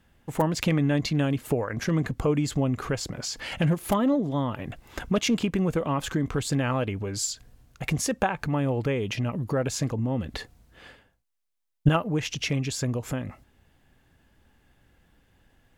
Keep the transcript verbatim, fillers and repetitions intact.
performance came in nineteen ninety-four in Truman Capote's One Christmas, and her final line, much in keeping with her off-screen personality, was, "I can sit back in my old age and not regret a single moment, not wish to change a single thing."